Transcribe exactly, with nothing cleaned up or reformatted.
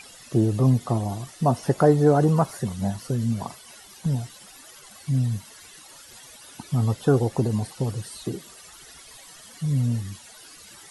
っていう文化は、まあ世界中ありますよね、そういうのは。ね、うん。あの中国でもそうですし、うん。